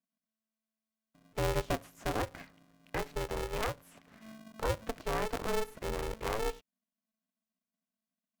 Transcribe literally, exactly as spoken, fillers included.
Lehn dich jetzt zurück, öffne dein Herz und begleite uns in ein ehrliches